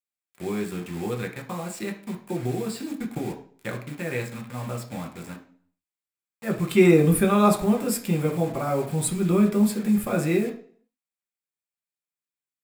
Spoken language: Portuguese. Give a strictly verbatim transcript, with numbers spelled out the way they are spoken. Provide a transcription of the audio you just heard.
coisa ou de outra, quer falar se é, ficou boa ou se não ficou, que é o que interessa no final das contas, né? É, porque no final das contas, quem vai comprar é o consumidor, então você tem que fazer